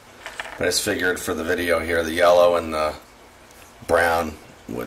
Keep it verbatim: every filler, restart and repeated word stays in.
I just figured for the video here, the yellow and the brown would